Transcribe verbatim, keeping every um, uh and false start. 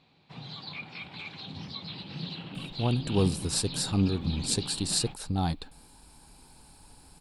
When it was the six hundred and sixty-sixth night,